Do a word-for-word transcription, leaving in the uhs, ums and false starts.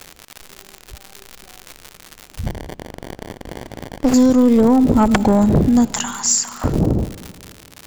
за рулем обгон на трассах